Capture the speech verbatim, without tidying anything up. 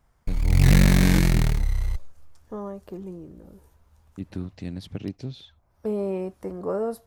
Ay, qué lindo. ¿Y tú tienes perritos? Eh, tengo dos